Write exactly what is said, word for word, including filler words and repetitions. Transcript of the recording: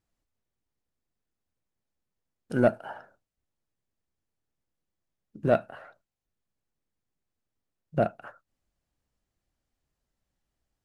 لا. لا. لا.